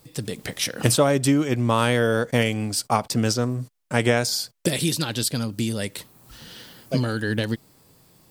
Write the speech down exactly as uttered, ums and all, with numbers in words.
the big picture. And so I do admire Aang's optimism, I guess. That he's not just going to be like, like murdered every...